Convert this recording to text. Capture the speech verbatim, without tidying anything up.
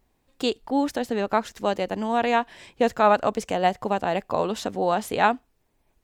kuusitoista–kaksikymmentävuotiaita nuoria, jotka ovat opiskelleet kuvataidekoulussa vuosia.